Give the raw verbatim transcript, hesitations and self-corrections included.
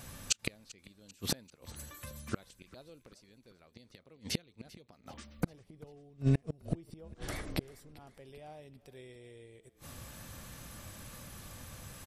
que han seguido en su centro. Lo ha explicado el presidente de la Audiencia Provincial, Ignacio Panda. Han elegido un, un juicio que es una pelea entre